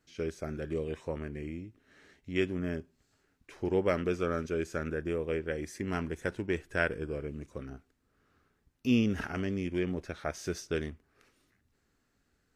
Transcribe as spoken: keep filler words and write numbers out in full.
جای صندلی آقای خامنه‌ای، یه دونه تروب هم بذارن جای صندلی آقای رئیسی، مملکت رو بهتر اداره میکنن. این همه نیروی متخصص داریم،